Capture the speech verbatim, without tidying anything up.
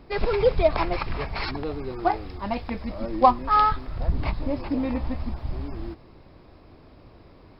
Les pommes de terre, un mec. Ouais, avec le petit pois. Ah, laisse-moi le petit